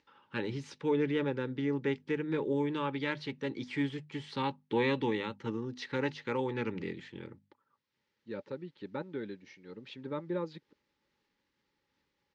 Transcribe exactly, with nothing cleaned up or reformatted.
Hani hiç spoiler yemeden bir yıl beklerim ve o oyunu abi gerçekten iki yüz üç yüz saat doya doya tadını çıkara çıkara oynarım diye düşünüyorum. Ya tabii ki ben de öyle düşünüyorum. Şimdi ben birazcık